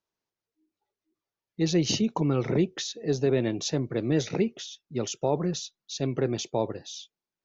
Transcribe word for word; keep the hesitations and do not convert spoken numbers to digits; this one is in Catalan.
És així com els rics esdevenen sempre més rics i els pobres sempre més pobres.